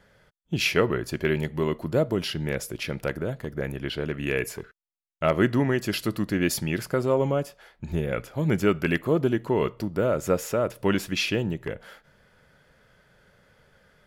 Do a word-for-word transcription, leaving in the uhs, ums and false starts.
Еще бы, теперь у них было куда больше места, чем тогда, когда они лежали в яйцах. «А вы думаете, что тут и весь мир?» — сказала мать. «Нет, он идет далеко-далеко, туда, за сад, в поле священника».